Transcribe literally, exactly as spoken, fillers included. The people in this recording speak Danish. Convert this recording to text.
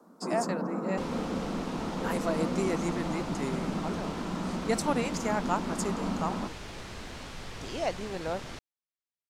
Ja. Det, ja. Nej, for det er alligevel lidt... Øh, hold da op. Jeg tror, det eneste, jeg har grædt mig til, det er en grav. Det er alligevel også.